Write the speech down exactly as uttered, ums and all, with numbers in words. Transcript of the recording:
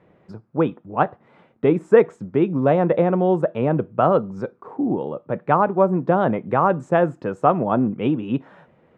Wait, what? Day six, big land animals and bugs. Cool, but God wasn't done. God says to someone, maybe,